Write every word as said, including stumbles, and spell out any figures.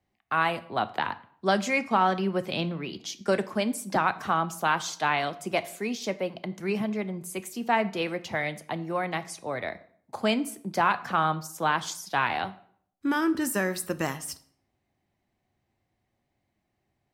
I love that. Luxury quality within reach. Go to quince.com slash style to get free shipping and three sixty-five day returns on your next order. Quince.com slash style. Mom deserves the best.